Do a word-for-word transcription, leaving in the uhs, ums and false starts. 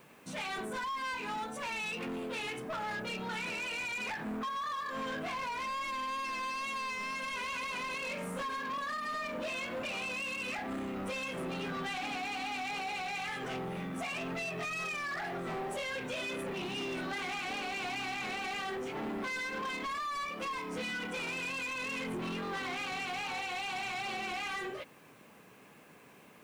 Chance I'll take, it's perfectly okay. Someone give me Disneyland. Take me there to Disneyland. And when I get to Disneyland,